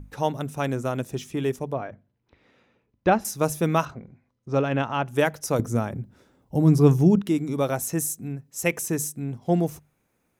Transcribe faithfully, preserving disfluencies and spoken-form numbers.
kaum an feine Sahne-Fischfilet vorbei. Das, was wir machen, soll eine Art Werkzeug sein, um unsere Wut gegenüber Rassisten, Sexisten, Homophoben